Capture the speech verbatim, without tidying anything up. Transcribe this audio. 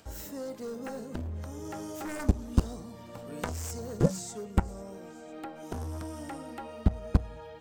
fade away from your presence so long.